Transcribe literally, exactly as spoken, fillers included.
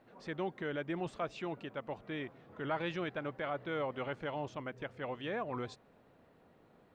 C'est donc la démonstration qui est apportée que la région est un opérateur de référence en matière ferroviaire. On le